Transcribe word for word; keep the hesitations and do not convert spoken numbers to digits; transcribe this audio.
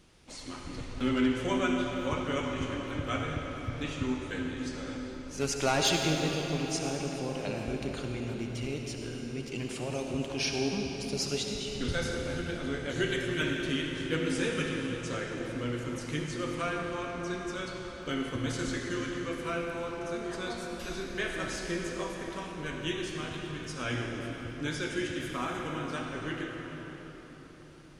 Also über den Vorwand wortwörtlich eine Walle nicht notwendig sein. Das Gleiche gilt mit der Polizei. Dort wurde eine erhöhte Kriminalität mit in den Vordergrund geschoben. Ist das richtig? Das heißt, also erhöhte Kriminalität, wir haben dasselbe die Polizei gerufen, weil wir von Skins überfallen worden sind, weil wir von Messer Security überfallen worden sind. Da sind mehrfach Skins aufgetaucht und wir haben jedes Mal die Polizei gerufen. Und das ist natürlich die Frage, wenn man sagt, erhöhte